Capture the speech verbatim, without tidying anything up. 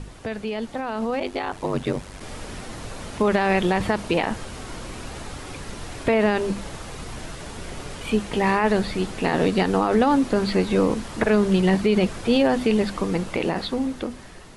¿Perdía el trabajo ella o yo por haberla sapeado? Pero sí, claro, sí, claro, ella no habló, entonces yo reuní las directivas y les comenté el asunto.